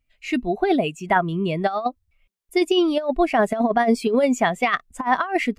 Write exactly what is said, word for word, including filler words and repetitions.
是不会累积到明年的哦。最近也有不少小伙伴询问小夏，才二十